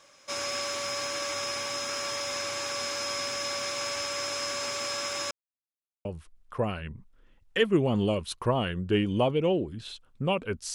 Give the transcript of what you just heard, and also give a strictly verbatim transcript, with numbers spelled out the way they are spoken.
Of crime. Everyone loves crime. They love it always, not its